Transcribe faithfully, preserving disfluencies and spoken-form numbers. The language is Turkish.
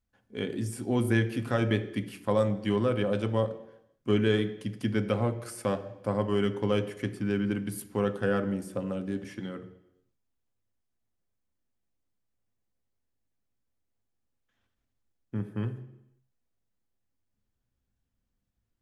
E, o zevki kaybettik falan diyorlar ya, acaba böyle gitgide daha kısa, daha böyle kolay tüketilebilir bir spora kayar mı insanlar diye düşünüyorum. Hı hı.